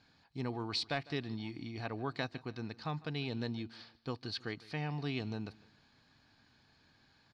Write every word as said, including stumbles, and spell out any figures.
you know, were respected, and you, you had a work ethic within the company, and then you built this great family, and then the